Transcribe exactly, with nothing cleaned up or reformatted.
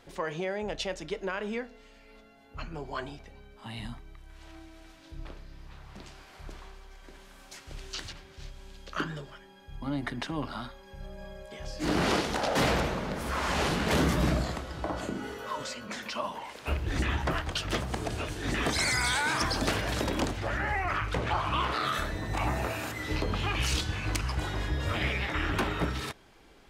For a hearing, a chance of getting out of here, I'm the one, Ethan. Oh, yeah? I'm the one. One in control, huh? Yes. Who's in control?